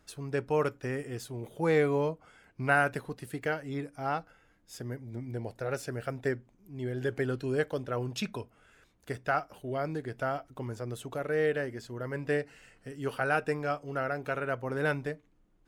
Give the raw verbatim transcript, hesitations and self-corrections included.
es un deporte, es un juego, nada te justifica ir a seme- demostrar semejante nivel de pelotudez contra un chico que está jugando y que está comenzando su carrera y que seguramente, eh, y ojalá tenga una gran carrera por delante.